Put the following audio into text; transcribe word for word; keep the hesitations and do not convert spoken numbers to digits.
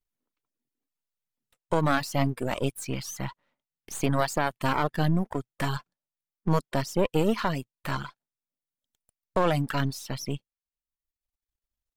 Omaa sänkyä etsiessä sinua saattaa alkaa nukuttaa, mutta se ei haittaa. Olen kanssasi.